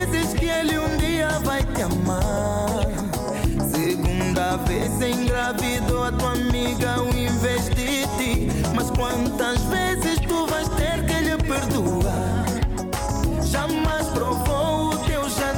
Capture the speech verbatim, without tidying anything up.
vezes que ele um dia vai te amar. Segunda vez engravidou a tua amiga ao invés de ti. Mas quantas vezes tu vais ter que lhe perdoar? Jamais provou o teu jantar.